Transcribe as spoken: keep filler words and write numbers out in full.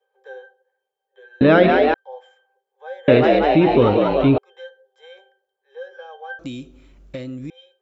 The life of various people, including J. Lelawati and